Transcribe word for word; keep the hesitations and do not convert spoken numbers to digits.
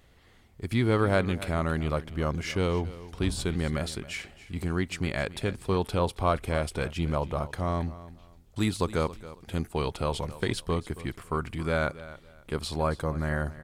If you've ever had an encounter and you'd like to be on the show, please send me a message. You can reach me at tinfoil tales podcast at gmail dot com. Please look up Tinfoil Tales on Facebook if you'd prefer to do that. Give us a like on there.